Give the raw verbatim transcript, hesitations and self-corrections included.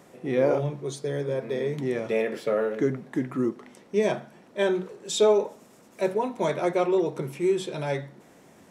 Yeah. Roland was there that day. Yeah. Danny Broussard. Good, good group. Yeah. And so at one point I got a little confused, and I